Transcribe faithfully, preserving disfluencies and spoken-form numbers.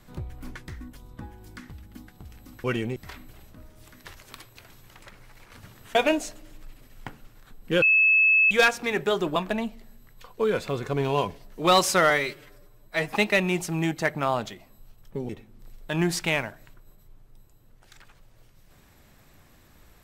What do you need? Evans? Yes. You asked me to build a company? Oh yes, how's it coming along? Well, sir, I... I think I need some new technology. What do you need? A new scanner.